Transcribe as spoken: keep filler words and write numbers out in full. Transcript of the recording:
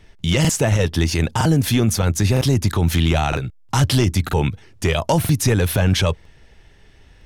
Jetzt erhältlich in allen vierundzwanzig Athleticum-Filialen. Athleticum, der offizielle Fanshop